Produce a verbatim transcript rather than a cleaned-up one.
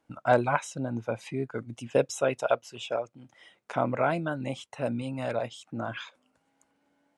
erlassenen Verfügung die Webseite abzuschalten, kam Reimann nicht der Menge recht nach.